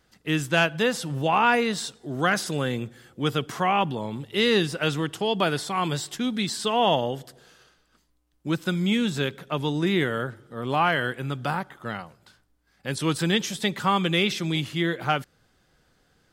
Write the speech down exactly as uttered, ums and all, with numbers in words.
is that this wise wrestling with a problem is, as we're told by the psalmist, to be solved with the music of a lyre or lyre in the background. And so it's an interesting combination we hear have